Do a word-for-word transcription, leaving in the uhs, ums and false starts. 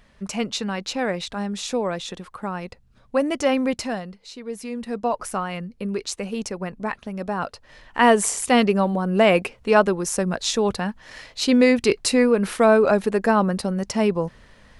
intention I cherished, I am sure I should have cried. When the dame returned, she resumed her box iron, in which the heater went rattling about, as, standing on one leg, the other was so much shorter, she moved it to and fro over the garment on the table.